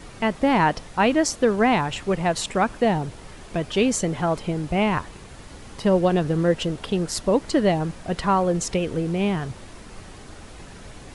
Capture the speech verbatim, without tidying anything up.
At that, Idas the Rash would have struck them, but Jason held him back, till one of the merchant kings spoke to them, a tall and stately man.